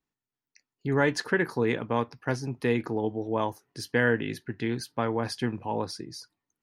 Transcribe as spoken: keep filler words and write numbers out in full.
He writes critically about the present-day global wealth disparities produced by Western policies.